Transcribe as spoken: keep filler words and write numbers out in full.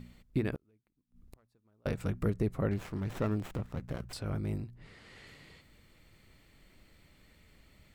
you know, like parts of my life, like birthday parties for my son and stuff like that. So, I mean,